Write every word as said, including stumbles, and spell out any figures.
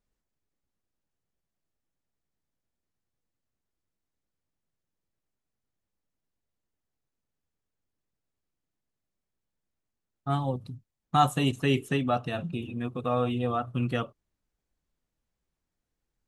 हाँ वो तो, हाँ सही सही सही बात है आपकी, मेरे को तो ये बात सुन के आप